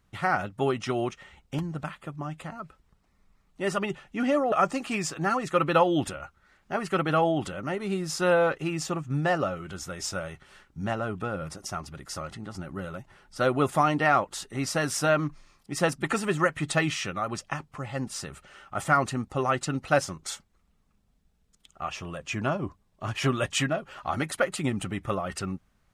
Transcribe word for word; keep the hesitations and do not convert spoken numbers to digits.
had Boy George in the back of my cab. Yes, I mean, you hear all... I think he's... Now he's got a bit older. Now he's got a bit older. Maybe he's uh, he's sort of mellowed, as they say. Mellow bird. That sounds a bit exciting, doesn't it, really? So we'll find out. He says... Um, he says, because of his reputation, I was apprehensive. I found him polite and pleasant. I shall let you know. I shall let you know. I'm expecting him to be polite and